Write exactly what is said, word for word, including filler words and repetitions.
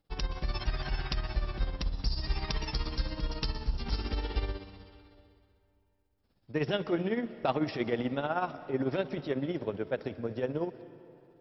Des Inconnus, paru chez Gallimard, est le vingt-huitième livre de Patrick Modiano,